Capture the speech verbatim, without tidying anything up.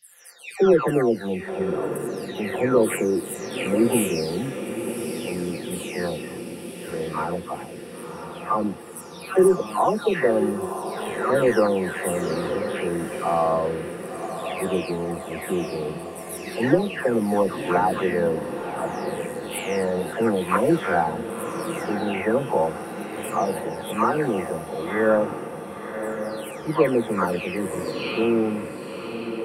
Similar to Nintendo. Nintendo creates amazing games and you can't really modify. Um, there's also been a very long trend in the history of video games and video games. And that's kind of more collaborative. And something like Minecraft is an example of a modern example where people are making modifications to games.